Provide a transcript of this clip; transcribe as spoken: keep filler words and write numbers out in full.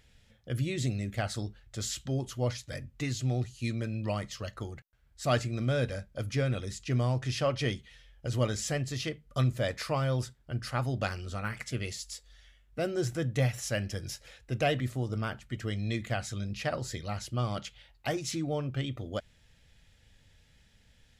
of using Newcastle to sportswash their dismal human rights record, citing the murder of journalist Jamal Khashoggi, as well as censorship, unfair trials and travel bans on activists. Then there's the death sentence. The day before the match between Newcastle and Chelsea last March, eighty-one people were